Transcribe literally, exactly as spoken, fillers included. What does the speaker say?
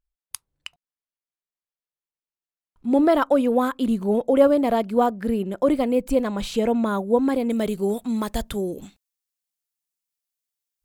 Mũmera ũyũ wa irigũ ũrĩa wĩna rangi wa green ũriganĩtie na maciaro maguo marĩa nĩ marigũ matatũ.